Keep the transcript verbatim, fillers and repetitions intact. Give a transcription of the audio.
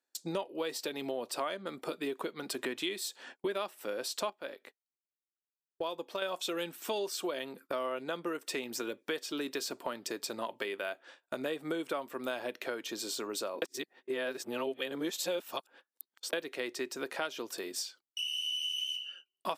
not waste any more time and put the equipment to good use with our first topic. While the playoffs are in full swing, there are a number of teams that are bitterly disappointed to not be there, and they've moved on from their head coaches as a result. Dedicated to the casualties. Our